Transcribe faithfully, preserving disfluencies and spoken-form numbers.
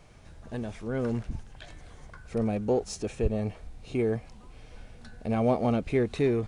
enough room for my bolts to fit in here, and I want one up here too.